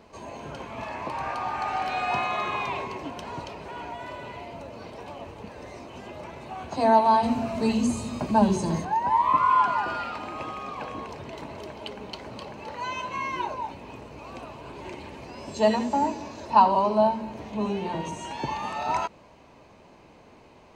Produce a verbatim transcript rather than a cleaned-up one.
Caroline Reese Moser. Jennifer Paola Munoz.